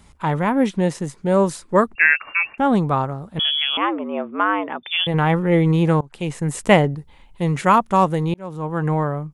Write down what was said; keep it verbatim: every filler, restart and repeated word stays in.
I ravaged Missus Mills' work smelling bottle and agony of mine up an ivory needle case instead, and dropped all the needles over Nora.